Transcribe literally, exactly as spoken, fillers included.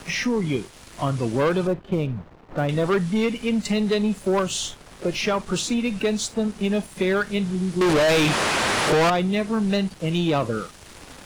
assure you, on the word of a king, that I never did intend any force, but shall proceed against them in a fair and legal way, for I never meant any other.